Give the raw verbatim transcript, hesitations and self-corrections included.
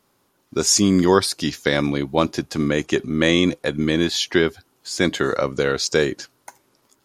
The Sieniawski family wanted to make it main administrative centre of their estate.